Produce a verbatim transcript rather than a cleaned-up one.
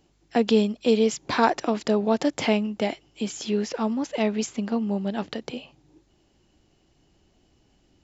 Again, it is part of the water tank that is used almost every single moment of the day.